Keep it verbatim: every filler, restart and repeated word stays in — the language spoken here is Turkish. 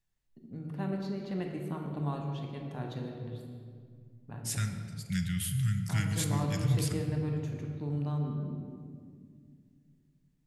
Hmm, Kahve içinde içemediysen burada macun şekerini tercih edebilirsin bence. Sen ne diyorsun? Hani kahve Bence içinde macun yenir mi sen? şekerini böyle çocukluğumdan